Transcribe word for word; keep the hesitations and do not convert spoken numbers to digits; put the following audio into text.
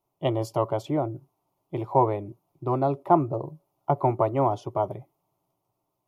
En esta ocasión, el joven Donald Campbell acompañó a su padre.